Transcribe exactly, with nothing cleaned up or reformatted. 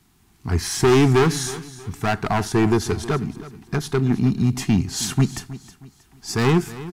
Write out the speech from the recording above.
I save this. In fact, I'll save this as S W E E T, sweet. Save.